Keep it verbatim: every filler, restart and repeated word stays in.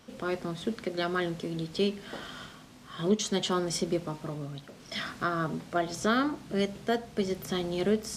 Поэтому все-таки для маленьких детей лучше сначала на себе попробовать. А бальзам этот позиционируется